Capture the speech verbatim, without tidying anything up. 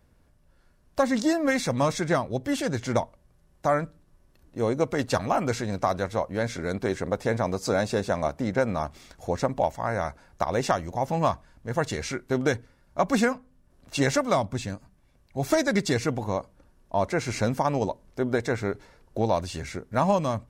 但是因为什么是这样，我必须得知道。当然有一个被讲烂的事情，大家知道，原始人对什么天上的自然现象啊，地震啊，火山爆发呀，打雷下雨刮风啊，没法解释，对不对啊？不行，解释不了，不行，我非得给解释不可。哦，这是神发怒了，对不对？这是古老的解释。然后呢，